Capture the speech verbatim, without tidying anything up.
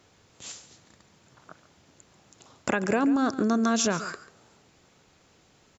программа на ножах